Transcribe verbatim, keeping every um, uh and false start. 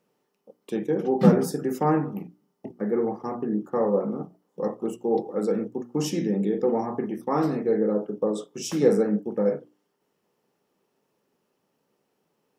ठीक है, वो पहले से डिफाइंड है। अगर वहाँ पे लिखा हुआ है ना, तो आपको उसको एज अ इनपुट खुशी देंगे तो वहाँ पे डिफाइन है कि अगर आपके पास खुशी एज अ इनपुट आए